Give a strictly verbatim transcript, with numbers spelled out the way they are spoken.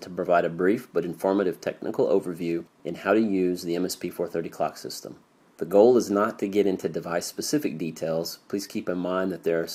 to provide a brief but informative technical overview in how to use the M S P four thirty clock system. The goal is not to get into device-specific details. Please keep in mind that there are